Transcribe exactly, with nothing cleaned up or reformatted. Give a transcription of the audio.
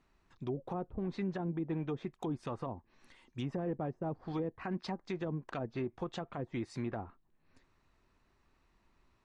녹화 통신 장비 등도 싣고 있어서 미사일 발사 후에 탄착 지점까지 포착할 수 있습니다.